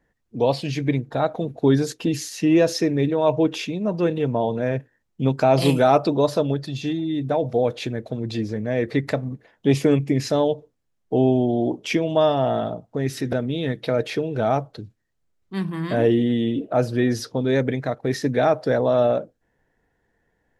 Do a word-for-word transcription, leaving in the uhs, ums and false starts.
Gosto de brincar com coisas que se assemelham à rotina do animal, né? No caso, o É, gato gosta muito de dar o bote, né? Como dizem, né? Ele fica prestando atenção. O... Tinha uma conhecida minha que ela tinha um gato. uhum, Aí, às vezes, quando eu ia brincar com esse gato, ela